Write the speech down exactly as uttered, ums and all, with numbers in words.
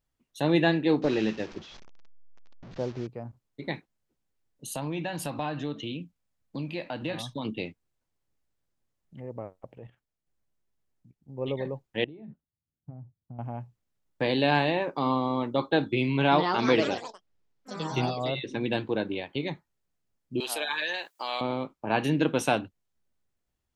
संविधान के ऊपर ले लेते हैं कुछ। चल ठीक है। ठीक है, संविधान सभा जो थी उनके अध्यक्ष हाँ। कौन थे? ये बाप रे, बोलो बोलो। रेडी है? हाँ हाँ। पहला है डॉक्टर भीमराव अंबेडकर, जिन्होंने संविधान पूरा दिया। ठीक है। दूसरा है राजेंद्र प्रसाद।